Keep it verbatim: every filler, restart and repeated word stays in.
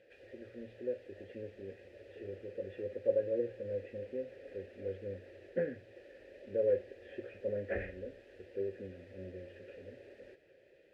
Манипуляции, то есть ученики, чего-то подогревать на ученики, то есть должны давать шикшу по маленькому, да? То есть по его книгам они дают шикшу, да?